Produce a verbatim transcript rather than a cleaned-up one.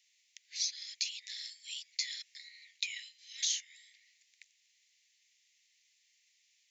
Satina went on the washroom.